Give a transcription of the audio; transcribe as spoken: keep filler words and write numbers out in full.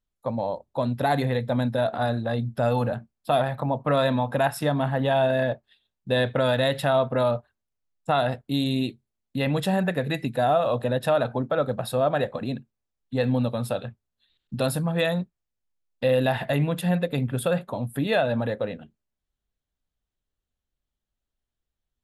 como contrarios directamente a, a la dictadura, ¿sabes? Es como pro democracia más allá de, de pro derecha o pro, ¿sabes? Y, y hay mucha gente que ha criticado o que le ha echado la culpa a lo que pasó a María Corina y Edmundo González. Entonces, más bien, eh, la- hay mucha gente que incluso desconfía de María Corina.